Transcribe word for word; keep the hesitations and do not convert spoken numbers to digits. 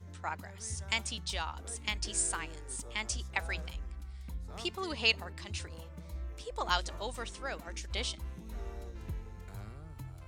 anti-progress, anti-jobs, anti-science, anti-everything. People who hate our country. People out to overthrow our tradition.